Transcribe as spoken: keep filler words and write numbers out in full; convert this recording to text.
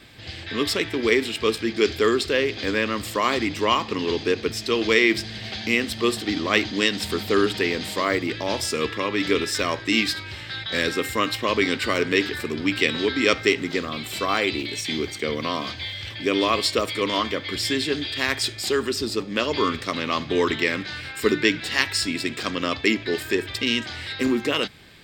It looks like the waves are supposed to be good Thursday, and then on Friday dropping a little bit, but still waves, and supposed to be light winds for Thursday and Friday also. Probably go to southeast, as the front's probably going to try to make it for the weekend. We'll be updating again on Friday to see what's going on. We got a lot of stuff going on. Got Precision Tax Services of Melbourne coming on board again for the big tax season coming up April fifteenth. And we've got a